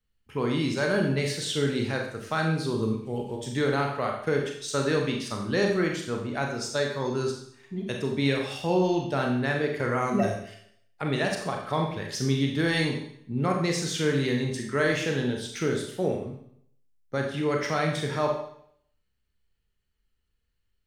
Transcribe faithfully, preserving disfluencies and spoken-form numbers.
employees, they don't necessarily have the funds or the or, or to do an outright purchase. So there'll be some leverage, there'll be other stakeholders, Mhm. that there'll be a whole dynamic around Yeah. that. I mean, that's quite complex. I mean, you're doing not necessarily an integration in its truest form, but you are trying to help